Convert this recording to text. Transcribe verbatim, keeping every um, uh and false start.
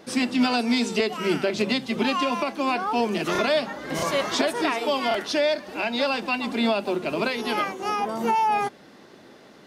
Svietime len my s deťmi, takže deti, budete opakovať po mne, dobre? Všetci spolu, aj čert a nie aj pani primátorka, dobre? Ideme.